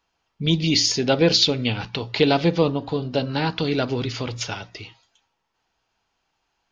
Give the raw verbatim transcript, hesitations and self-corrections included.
Mi disse d'aver sognato che l'avevano condannato ai lavori forzati.